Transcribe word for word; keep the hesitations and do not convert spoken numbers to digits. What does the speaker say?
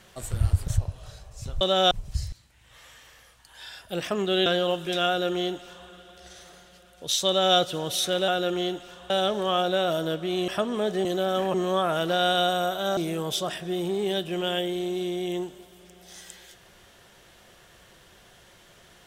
الحمد لله رب العالمين، والصلاة والسلام على نبي محمد وعلى آله وصحبه أجمعين.